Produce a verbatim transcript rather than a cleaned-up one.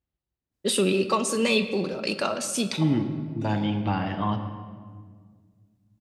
属于公司内部的一个系统。嗯，明白明白，哦。